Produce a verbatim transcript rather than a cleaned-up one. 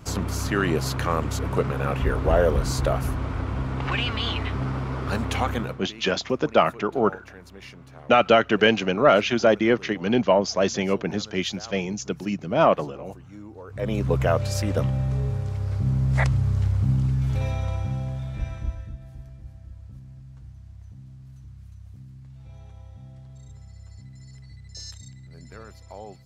some serious comms equipment out here, wireless stuff. What do you mean? I'm talking about was just what the doctor ordered. Not Doctor Benjamin Rush, whose idea of treatment involves slicing open his patient's veins to bleed them out a little. For you or any lookout to see them. And there's all